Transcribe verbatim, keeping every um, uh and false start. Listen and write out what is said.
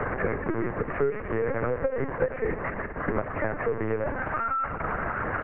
Thank you for the first year, and I think that you must cancel the event.